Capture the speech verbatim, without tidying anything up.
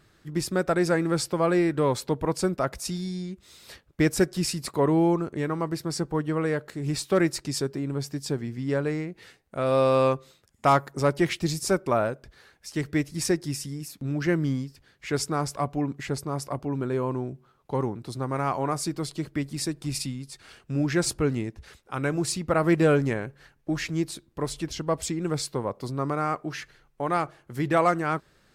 Bychom tady zainvestovali do sto procent akcí pět set tisíc korun, jenom aby jsme se podívali, jak historicky se ty investice vyvíjely, tak za těch čtyřicet let z těch pět set tisíc může mít šestnáct a půl milionů korun. To znamená, ona si to z těch pět set tisíc může splnit a nemusí pravidelně už nic prostě třeba přiinvestovat. To znamená, už ona vydala nějak